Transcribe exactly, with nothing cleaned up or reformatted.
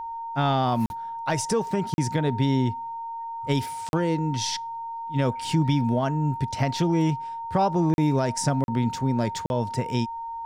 Um, I still think he's going to be a fringe, you know, Q B one potentially, probably like somewhere between like twelve to eight